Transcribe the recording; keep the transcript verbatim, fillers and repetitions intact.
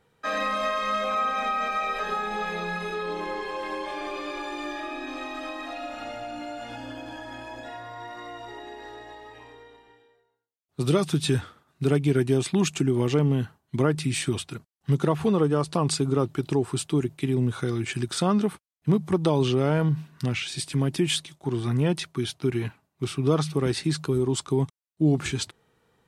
Здравствуйте, дорогие радиослушатели, уважаемые братья и сестры. У микрофона радиостанции «Град Петров» историк Кирилл Михайлович Александров. Мы продолжаем наш систематический курс занятий по истории государства российского и русского общества.